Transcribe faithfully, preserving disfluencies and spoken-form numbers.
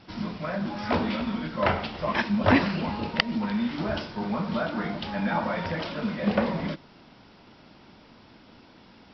The plan to truly undo the car costs much more for anyone in the U S for one flat rate, and now by text them again.